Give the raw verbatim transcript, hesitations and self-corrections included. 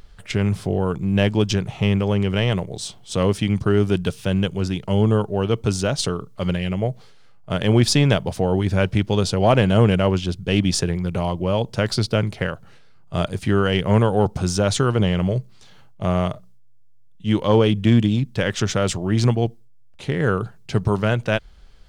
for negligent handling of animals. So if you can prove the defendant was the owner or the possessor of an animal, uh, and we've seen that before. We've had people that say, well, I didn't own it, I was just babysitting the dog. Well, Texas doesn't care. Uh, if you're a owner or possessor of an animal, uh, you owe a duty to exercise reasonable care to prevent that.